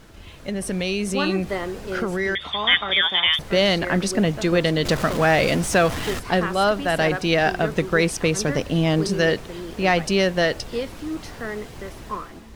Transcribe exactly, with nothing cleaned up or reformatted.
In this amazing career it's been, I'm just going to do it in a different way. And so I love that idea of the gray space or the and, that the idea that if you turn this on,